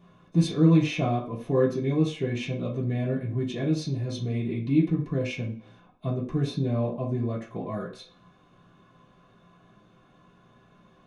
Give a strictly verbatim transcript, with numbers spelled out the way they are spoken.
This early shop affords an illustration of the manner in which Edison has made a deep impression on the personnel of the electrical arts.